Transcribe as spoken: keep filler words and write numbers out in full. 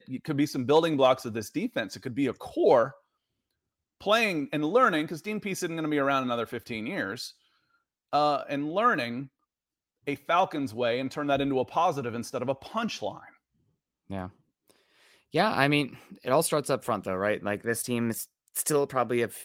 it could be some building blocks of this defense. It could be a core playing and learning, because Dean Pease isn't going to be around another fifteen years, uh, and learning a Falcons way and turn that into a positive instead of a punchline. Yeah. Yeah. I mean, it all starts up front though, right? Like this team is still probably have